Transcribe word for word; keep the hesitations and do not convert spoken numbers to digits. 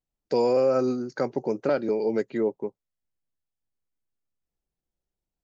todo al campo contrario, ¿o me equivoco?